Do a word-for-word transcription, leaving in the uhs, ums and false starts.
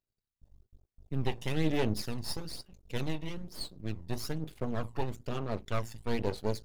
In the Canadian census, Canadians with descent from Afghanistan are classified as West